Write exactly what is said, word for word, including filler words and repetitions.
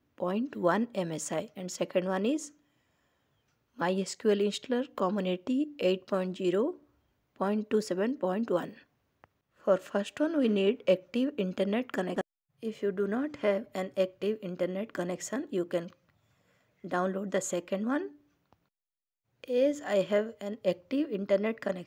zero point one M S I, and second one is MySQL installer Community eight point zero point twenty-seven point one. For first one we need active internet connection. If you do not have an active internet connection, you can download the second one. As I have an active internet connection,